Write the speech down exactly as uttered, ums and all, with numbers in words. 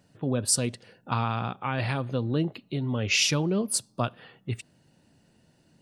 website. Uh, I have the link in my show notes, but if